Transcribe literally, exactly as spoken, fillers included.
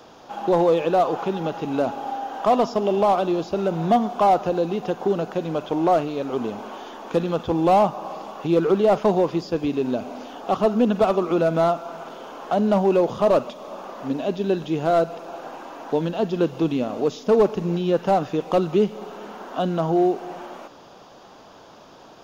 وهو إعلاء كلمة الله. قال صلى الله عليه وسلم: من قاتل لتكون كلمة الله هي العليا، كلمة الله هي العليا فهو في سبيل الله. أخذ منه بعض العلماء أنه لو خرج من أجل الجهاد ومن أجل الدنيا واستوت النيتان في قلبه أنه